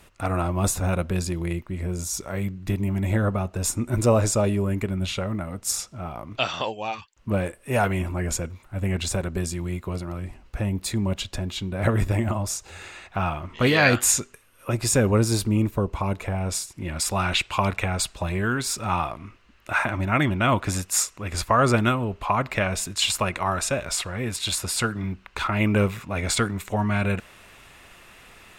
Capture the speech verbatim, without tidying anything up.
I don't know, I must have had a busy week because I didn't even hear about this until I saw you link it in the show notes. Um, oh, wow. But yeah, I mean, like I said, I think I just had a busy week. Wasn't really paying too much attention to everything else. Um, but yeah, yeah, it's like you said, what does this mean for podcast, you know, slash podcast players? Um, I mean, I don't even know because it's like, as far as I know, podcasts, it's just like R S S, right? It's just a certain kind of like a certain formatted